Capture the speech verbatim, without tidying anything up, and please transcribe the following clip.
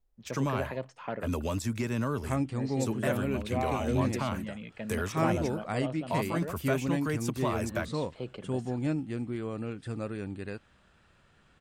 Stromile, and the ones who get in early, so everyone can go home on time. There's Grainger, offering professional-grade supplies back. 조봉현 연구위원을 전화로 연결해